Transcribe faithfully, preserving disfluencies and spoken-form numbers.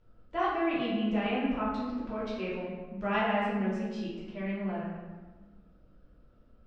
That very evening Diana popped into the porch gable, bright eyed and rosy cheeked, carrying a letter.